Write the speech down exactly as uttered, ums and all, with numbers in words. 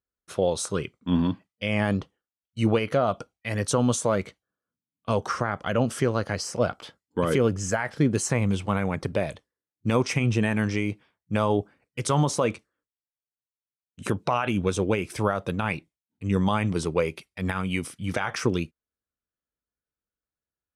fall asleep. Mm-hmm. And you wake up and it's almost like, oh crap, I don't feel like I slept. Right. I feel exactly the same as when I went to bed. No change in energy. No, it's almost like your body was awake throughout the night and your mind was awake. And now you've, you've actually